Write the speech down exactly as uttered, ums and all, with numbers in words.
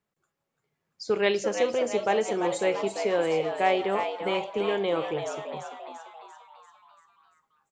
Su realización principal es el Museo Egipcio de El Cairo, de estilo neoclásico.